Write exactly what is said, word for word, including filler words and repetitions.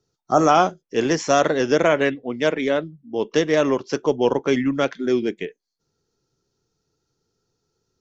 Hala, elezahar ederraren oinarrian boterea lortzeko borroka ilunak leudeke.